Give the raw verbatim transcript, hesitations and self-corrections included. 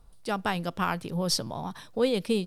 要办一个 party 或什么啊，我也可以